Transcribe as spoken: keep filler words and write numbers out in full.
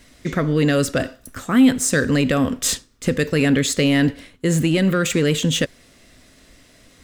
she probably knows, but clients certainly don't typically understand, is the inverse relationship